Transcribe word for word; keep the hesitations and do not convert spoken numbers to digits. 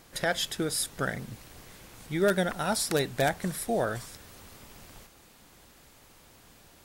attached to a spring. You are going to oscillate back and forth